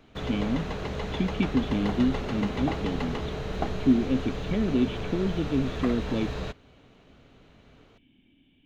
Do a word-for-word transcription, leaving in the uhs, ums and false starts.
Stand, two keepers' houses, and outbuildings. Through Essex Heritage, tours of the historic White